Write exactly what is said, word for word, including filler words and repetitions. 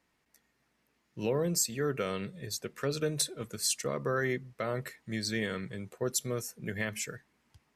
Lawrence Yerdon is the president of the Strawberry Banke Museum in Portsmouth, New Hampshire.